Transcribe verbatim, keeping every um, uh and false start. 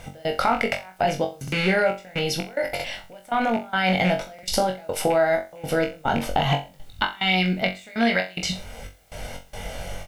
the CONCACAF as well as the Euro tourneys work, what's on the line, and the players to look out for over the month ahead. I'm extremely ready to